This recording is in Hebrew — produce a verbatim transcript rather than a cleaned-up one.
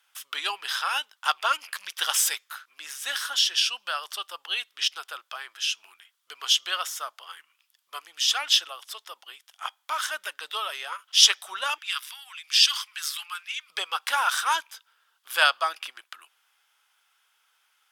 ביום אחד הבנק מתרסק. מזה חששו בארצות הברית בשנת אלפיים ושמונה, במשבר הסאב-פריים. בממשל של ארצות הברית, הפחד הגדול היה שכולם יבואו למשוך מזומנים במכה אחת והבנקים יפלו.